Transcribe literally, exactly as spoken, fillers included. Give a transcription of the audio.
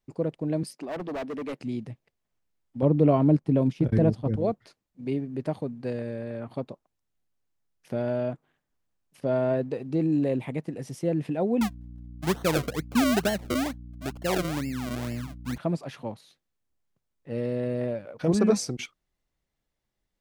الكرة تكون لمست الارض وبعدين رجعت لايدك. برضو لو عملت لو مشيت ثلاث ايوه فاهم. خطوات بي- بتاخد آه، خطأ. ف فدي الحاجات الأساسية اللي في الأول. بص يا باشا، التيم بتاع السلة بيتكون من من خمس أشخاص. آه خمسة كله. بس مش